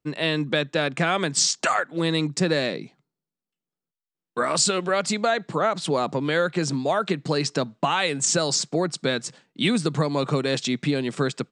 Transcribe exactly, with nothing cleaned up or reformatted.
and bet dot com and start winning today. We're also brought to you by PropSwap, America's marketplace to buy and sell sports bets. Use the promo code S G P on your first